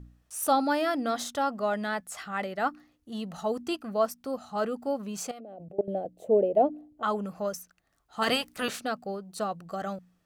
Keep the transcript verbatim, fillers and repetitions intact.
समय नष्ट गर्न छाडेर यी भौतिक वस्तुहरूको विषयमा बोल्न छोडेर आउनुहोस्, हरे कृष्णको जप गरौँ।